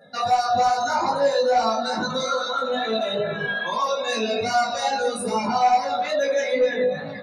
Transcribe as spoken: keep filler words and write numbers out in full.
बाबा नहरे दा मेहमान ओ मेरे बाबे नु सहारा मिल गई है।